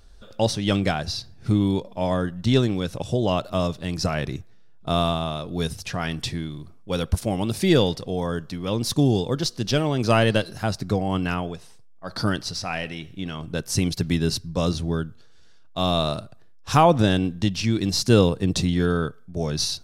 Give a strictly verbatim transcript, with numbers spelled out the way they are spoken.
also young guys who are dealing with a whole lot of anxiety uh, with trying to, whether perform on the field or do well in school, or just the general anxiety that has to go on now with our current society, you know, that seems to be this buzzword. Uh, how then did you instill into your boys